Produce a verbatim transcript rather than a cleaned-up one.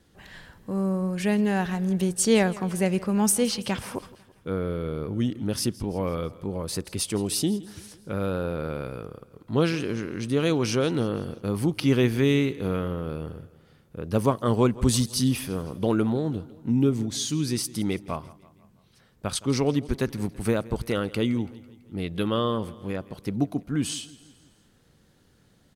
Au jeune Rami Bettié, quand vous avez commencé chez Carrefour? euh, Oui, merci pour, pour cette question aussi. Euh, moi, je, je, je dirais aux jeunes, euh, vous qui rêvez euh, d'avoir un rôle positif dans le monde, ne vous sous-estimez pas. Parce qu'aujourd'hui, peut-être que vous pouvez apporter un caillou, mais demain, vous pouvez apporter beaucoup plus.